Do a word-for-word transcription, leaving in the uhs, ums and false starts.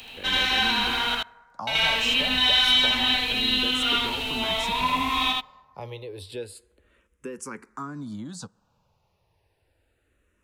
And, and, and all that stuff, that spot, I mean, that's the Gulf of Mexico. I mean, it was just, it's like unusable.